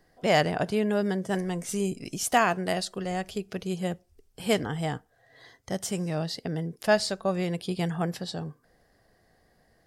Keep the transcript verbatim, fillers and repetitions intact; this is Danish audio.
Det er det, og det er jo noget, man, sådan, man kan sige, i starten, da jeg skulle lære at kigge på de her hænder her, der tænkte jeg også, jamen først så går vi ind og kigger en håndfacon.